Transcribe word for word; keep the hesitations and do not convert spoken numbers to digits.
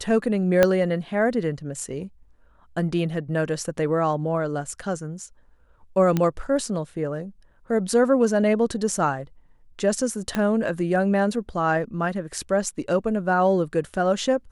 tokening merely an inherited intimacy, Undine had noticed that they were all more or less cousins, or a more personal feeling, her observer was unable to decide, just as the tone of the young man's reply might have expressed the open avowal of good fellowship